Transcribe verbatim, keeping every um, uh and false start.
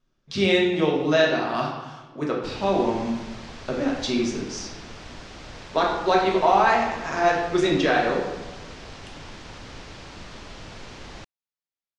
Begin your letter with a poem about Jesus. Like, like if I had, was in jail